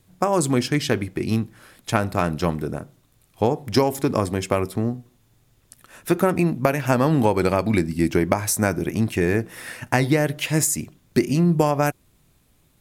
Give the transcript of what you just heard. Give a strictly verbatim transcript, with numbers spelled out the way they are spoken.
و آزمایش‌های شبیه به این چند تا انجام دادن. خب جا افتاد آزمایش براتون؟ فکر کنم این برای هممون قابل قبوله دیگه، جای بحث نداره. این که اگر کسی به این باور